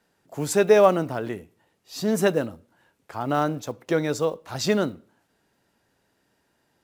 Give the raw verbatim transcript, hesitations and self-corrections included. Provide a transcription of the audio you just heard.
구세대와는 달리 신세대는 가나안 접경에서 다시는